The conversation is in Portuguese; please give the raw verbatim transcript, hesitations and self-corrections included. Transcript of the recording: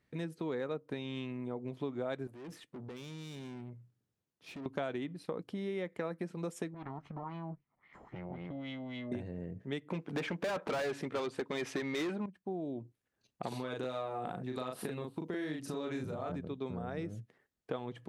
Venezuela tem alguns lugares desses, tipo, bem estilo Caribe, só que é aquela questão da segurança não É, meio que um- deixa um pé atrás, assim, pra você conhecer mesmo, tipo, a moeda de lá sendo super desvalorizada e tudo mais. aham. Então, tipo,